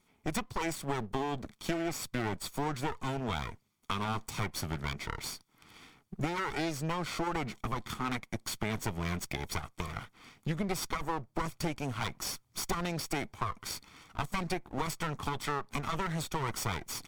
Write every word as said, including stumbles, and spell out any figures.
It's a place where bold, curious spirits forge their own way on all types of adventures. There is no shortage of iconic, expansive landscapes out there. You can discover breathtaking hikes, stunning state parks, authentic Western culture, and other historic sites,